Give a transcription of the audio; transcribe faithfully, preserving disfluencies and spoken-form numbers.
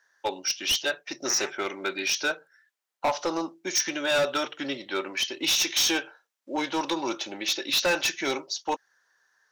olmuştu işte. Fitness yapıyorum dedi işte. Haftanın üç günü veya dört günü gidiyorum işte. İş çıkışı uydurdum rutinimi işte. İşten çıkıyorum, spor